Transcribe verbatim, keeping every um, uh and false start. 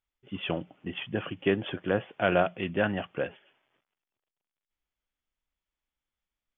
Dans cette compétition, les Sud-Africaines se classent à la et dernière place.